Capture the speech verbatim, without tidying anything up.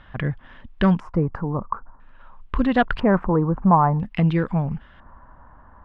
matter. Don't stay to look. Put it up carefully with mine and your own.